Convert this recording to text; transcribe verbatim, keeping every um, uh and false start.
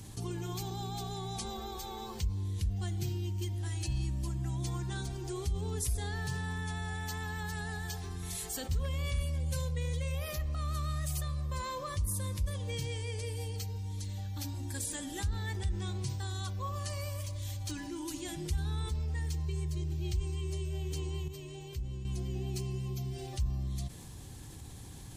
Sa tuwing lumilipas ang bawat sandali, ang kasalanan ng tao'y tuluyan ng nagbibinhi.